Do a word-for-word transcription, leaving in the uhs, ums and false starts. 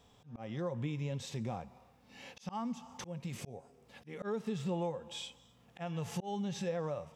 by your obedience to God. Psalms twenty-four. The earth is the Lord's, and the fullness thereof,